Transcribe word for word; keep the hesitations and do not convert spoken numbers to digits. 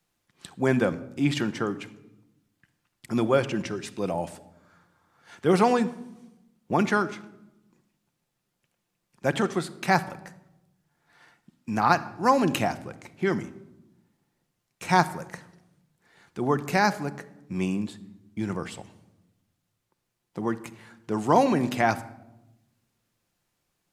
When the Eastern Church and the Western Church split off, there was only one church. That church was Catholic, not Roman Catholic. Hear me. Catholic. The word Catholic means universal. The word, the Roman Catholic